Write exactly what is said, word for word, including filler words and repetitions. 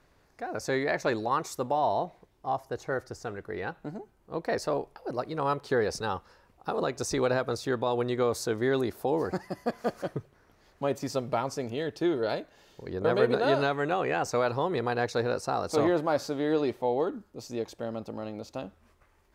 Got it. So you actually launched the ball off the turf to some degree, yeah? Mm-hmm. Okay, so I would like, you know, I'm curious now. I would like to see what happens to your ball when you go severely forward. Might see some bouncing here too, right? Well, you never, know, you never know, yeah. So at home, you might actually hit it solid. So, so here's my severely forward. This is the experiment I'm running this time.